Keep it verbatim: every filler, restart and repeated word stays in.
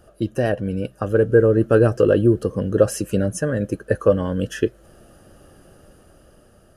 I Termini avrebbero ripagato l'aiuto con grossi finanziamenti economici.